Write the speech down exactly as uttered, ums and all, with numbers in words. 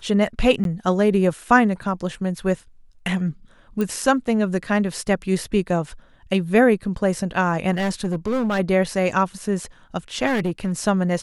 Jeanette Payton, a lady of fine accomplishments with, ahem, with something of the kind of step you speak of, a very complacent eye, and as to the bloom, I dare say offices of charity can summon as